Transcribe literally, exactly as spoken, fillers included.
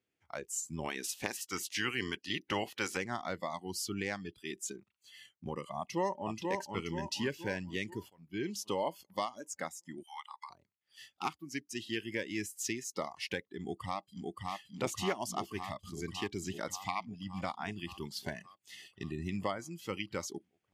Als neues festes Jurymitglied durfte Sänger Alvaro Soler miträtseln. Moderator und Experimentierfan Jenke von Wilmsdorf war als Gastjuror dabei. achtundsiebzigjähriger E S C-Star steckt im Okapi. Im Okapi. Das Tier aus Afrika präsentierte sich als farbenliebender Einrichtungsfan. In den Hinweisen verriet das